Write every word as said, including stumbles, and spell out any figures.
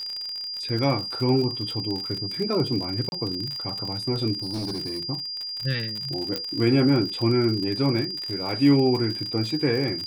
제가 그런 것도 저도 그래서 생각을 좀 많이 해봤거든요. 그 아까 말씀하신 부분들에 대해서. 네. 어, 왜, 왜냐면 저는 예전에 그 라디오를 듣던 시대에